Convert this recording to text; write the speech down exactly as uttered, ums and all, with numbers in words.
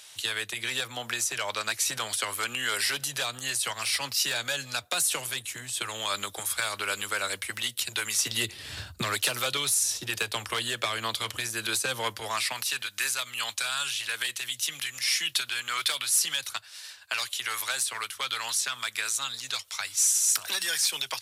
qui avait été grièvement blessé lors d'un accident survenu jeudi dernier sur un chantier à Melle, n'a pas survécu, selon nos confrères de la Nouvelle République. Domicilié dans le Calvados, il était employé par une entreprise des Deux-Sèvres pour un chantier de désamiantage. Il avait été victime d'une chute d'une hauteur de six mètres alors qu'il œuvrait sur le toit de l'ancien magasin Leader Price. La direction départementale